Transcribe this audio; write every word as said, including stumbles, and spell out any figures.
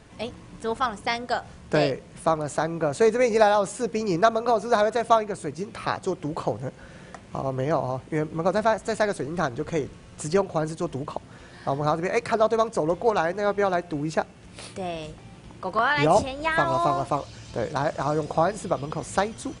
哎，怎么放了三个？对，对放了三个，所以这边已经来到四兵营。那门口是不是还会再放一个水晶塔做堵口呢？哦，没有哦，因为门口再放再塞个水晶塔，你就可以直接用环石做堵口。好，我们看到这边，哎，看到对方走了过来，那要不要来堵一下？对，狗狗要来前压哦。放了放了放了，对，来，然后用环石把门口塞住。